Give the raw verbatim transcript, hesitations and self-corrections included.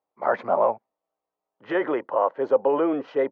Marshmallow? Jigglypuff is a balloon-shaped